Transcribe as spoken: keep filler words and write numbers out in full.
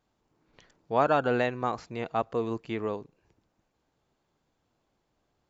What are the landmarks near Upper Wilkie Road?